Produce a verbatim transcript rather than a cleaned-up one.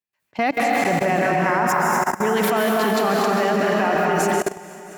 Pick the better masks. Really fun to talk to them about this